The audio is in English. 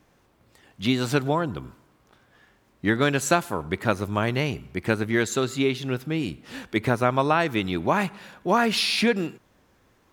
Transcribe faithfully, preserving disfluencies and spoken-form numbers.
Jesus had warned them. You're going to suffer because of my name, because of your association with me, because I'm alive in you. Why, why shouldn't